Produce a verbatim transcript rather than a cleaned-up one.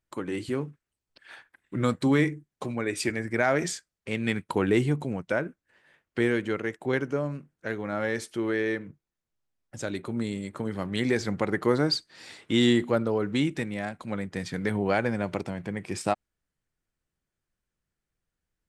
Colegio, no tuve como lesiones graves en el colegio como tal, pero yo recuerdo alguna vez tuve, salí con mi, con mi familia a hacer un par de cosas y cuando volví tenía como la intención de jugar en el apartamento en el que estaba.